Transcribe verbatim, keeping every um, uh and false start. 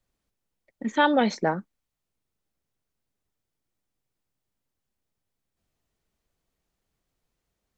E, Sen başla.